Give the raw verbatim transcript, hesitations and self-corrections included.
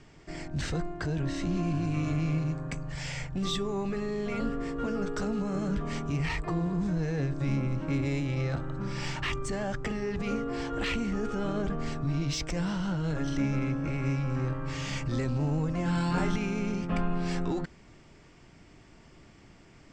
نفكر فيك، نجوم الليل والقمر يحكوا بيا، حتى قلبي رح يهضر ويشكي عليا، لموني عليك